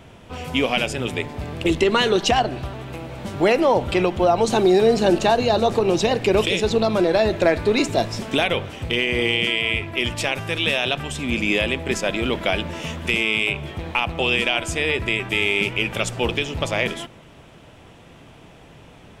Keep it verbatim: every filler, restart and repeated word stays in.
Y ojalá se nos dé. El tema de los charros. Bueno, que lo podamos también ensanchar y darlo a conocer. Creo sí. que esa es una manera de traer turistas. Claro, eh, el charter le da la posibilidad al empresario local de apoderarse del de, de, de el transporte de sus pasajeros.